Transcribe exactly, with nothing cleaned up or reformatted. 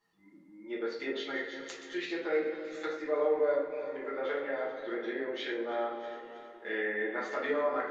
niebezpiecznych. Oczywiście te festiwalowe wydarzenia, które dzieją się na, na stadionach,